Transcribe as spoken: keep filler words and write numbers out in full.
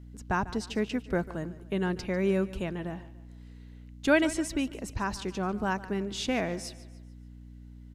It's Baptist Church of Brooklyn in Ontario, Canada. Join us this week as Pastor John Blackman shares